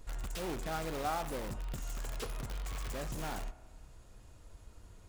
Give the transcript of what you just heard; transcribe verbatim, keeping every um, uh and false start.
Oh, can I get a live though? That's not.